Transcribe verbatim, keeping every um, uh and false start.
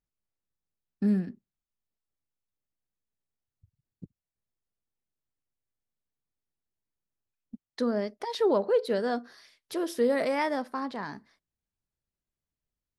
嗯对，但是我会觉得，就随着 A I 的发展。